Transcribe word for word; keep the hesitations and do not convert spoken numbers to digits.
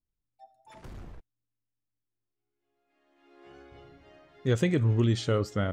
Yeah, I think it really shows that